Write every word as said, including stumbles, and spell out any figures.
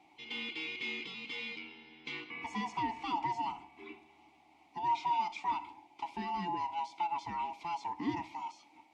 Sounds kind of fun, doesn't it? I'm gonna show you a trick. To find out whether your speakers are in phase or out of phase.